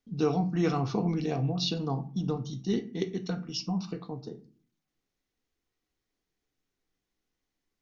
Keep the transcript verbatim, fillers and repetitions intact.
de remplir un formulaire mentionnant identité et établissement fréquenté.